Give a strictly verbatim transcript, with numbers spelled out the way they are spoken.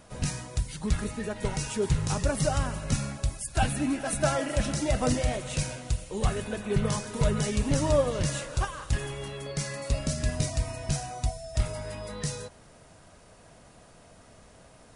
Жгут кресты, да топчут образа. Сталь звенит, а сталь режет небо меч. Ловит на клинок твой наивный луч. Ха!